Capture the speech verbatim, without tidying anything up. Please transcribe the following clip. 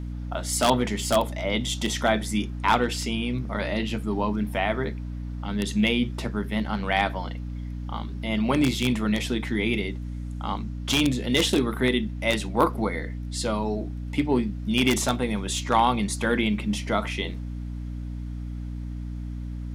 Uh, selvage or self-edge describes the outer seam or edge of the woven fabric. Um, is made to prevent unraveling. Um, and when these jeans were initially created, um, jeans initially were created as workwear. So people needed something that was strong and sturdy in construction